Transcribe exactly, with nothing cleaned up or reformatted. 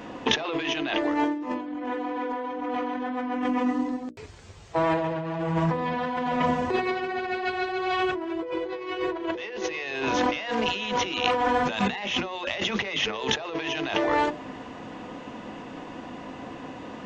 Television Network. This is N E T, the National Educational Television Network.